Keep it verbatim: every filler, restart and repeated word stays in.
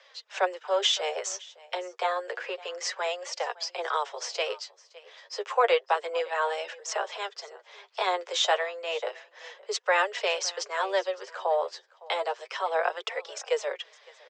from the post-chaise and down the creeping, swaying steps in awful state, supported by the new valet from Southampton and the shuddering native, whose brown face was now livid with cold and of the color of a turkey's gizzard.